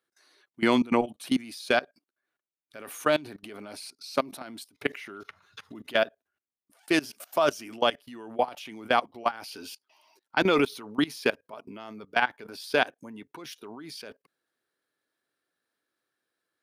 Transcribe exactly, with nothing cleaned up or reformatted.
We owned an old T V set that a friend had given us. Sometimes the picture would get fizz, fuzzy like you were watching without glasses. I noticed a reset button on the back of the set. When you push the reset